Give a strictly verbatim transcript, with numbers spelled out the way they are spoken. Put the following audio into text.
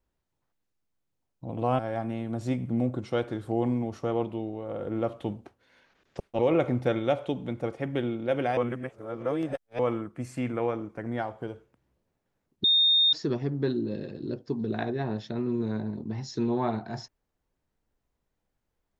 والله يعني مزيج، ممكن شويه تليفون وشويه برضو آه، اللابتوب. طب اقول لك، انت اللابتوب انت بتحب اللاب العادي ولا اللاب اللي هو البي سي اللي هو التجميع وكده؟ بس بحب ال- اللابتوب العادي علشان آه، بحس ان هو اسهل.